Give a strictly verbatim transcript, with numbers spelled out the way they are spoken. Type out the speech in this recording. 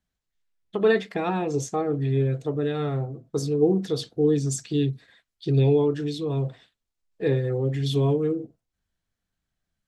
trabalhar de casa, sabe? É, trabalhar fazendo outras coisas que, que não o audiovisual. É, o audiovisual eu